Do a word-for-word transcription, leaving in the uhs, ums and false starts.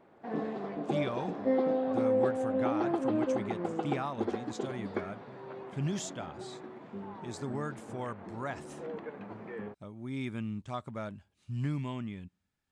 Theo, the word for God, from which we get theology, the study of God. Pneustos is the word for breath. Uh, we even talk about pneumonia.